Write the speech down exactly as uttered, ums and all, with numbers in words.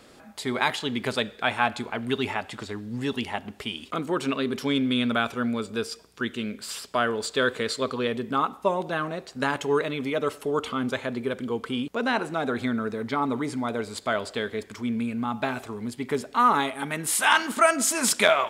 to actually because I, I had to, I really had to because I really had to pee. Unfortunately, between me and the bathroom was this freaking spiral staircase. Luckily, I did not fall down it, that or any of the other four times I had to get up and go pee. But that is neither here nor there, John. The reason why there's a spiral staircase between me and my bathroom is because I am in San Francisco!